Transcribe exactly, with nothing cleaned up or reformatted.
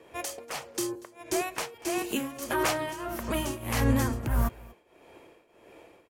You love me and I